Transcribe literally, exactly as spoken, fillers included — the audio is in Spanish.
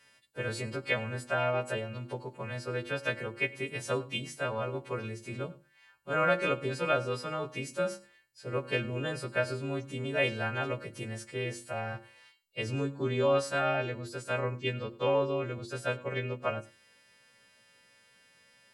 pero siento que aún está batallando un poco con eso. De hecho, hasta creo que es autista o algo por el estilo. Bueno, ahora que lo pienso, las dos son autistas, solo que Luna en su caso es muy tímida y Lana lo que tiene es que está, es muy curiosa, le gusta estar rompiendo todo, le gusta estar corriendo para